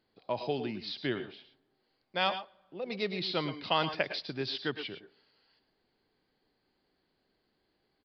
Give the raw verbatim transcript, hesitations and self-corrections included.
a Holy Spirit. Now, let me give you some context to this scripture.